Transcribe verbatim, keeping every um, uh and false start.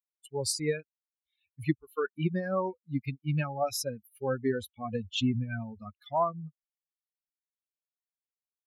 we'll see it. If you prefer email, you can email us at four beers pod at gmail dot com.